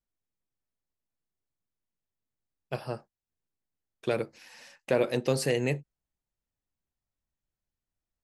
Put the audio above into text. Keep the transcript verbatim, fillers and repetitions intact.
Ajá, claro, claro. Entonces, en, e-